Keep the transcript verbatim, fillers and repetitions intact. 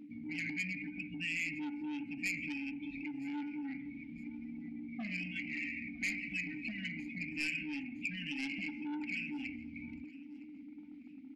We have been here for a couple days. It's, uh, it's a big job. Just get ready for, you know, like, basically we're touring between now and eternity, so we're trying to, like,